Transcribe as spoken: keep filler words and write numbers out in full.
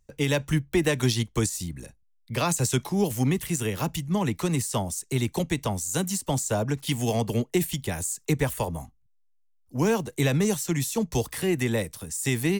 et la plus pédagogique possible. Grâce à ce cours, vous maîtriserez rapidement les connaissances et les compétences indispensables qui vous rendront efficace et performant. Word est la meilleure solution pour créer des lettres, C V